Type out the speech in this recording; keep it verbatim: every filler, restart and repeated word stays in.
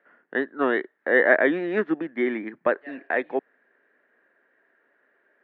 I, no, I, I, I used to be daily, but I, I com-